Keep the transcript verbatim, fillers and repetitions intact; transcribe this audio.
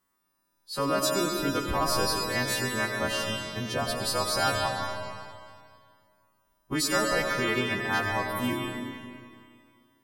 So let's go through the process of answering that question in Jaspersoft's ad hoc. We start by creating an ad hoc view.